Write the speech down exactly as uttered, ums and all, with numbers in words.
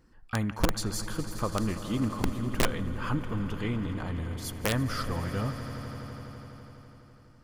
Ein kurzes Skript verwandelt jeden Computer in Handumdrehen in eine Spam-Schleuder.